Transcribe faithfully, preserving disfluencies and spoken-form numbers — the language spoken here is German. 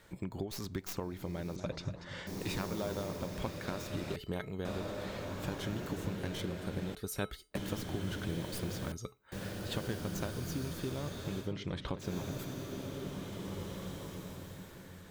Ein großes Big Sorry von meiner Seite. Ich habe leider beim Podcast, wie ihr gleich merken werdet, falsche Mikrofoneinstellung verwendet, weshalb ich etwas komisch klinge ausnahmsweise. Ich hoffe, ihr verzeiht uns diesen Fehler und wir wünschen euch trotzdem noch einen